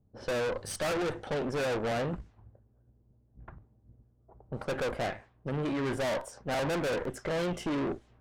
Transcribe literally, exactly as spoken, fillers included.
So start with zero point zero one and click OK. Then you get your results. Now remember, it's going to